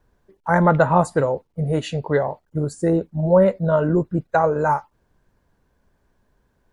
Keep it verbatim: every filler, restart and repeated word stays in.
I am at the hospital in Haitian Creole. You say, moi nan l'hôpital la.